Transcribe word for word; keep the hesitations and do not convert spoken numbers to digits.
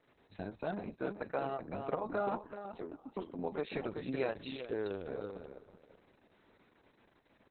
sensem i to jest taka droga, gdzie po prostu mogę się rozwijać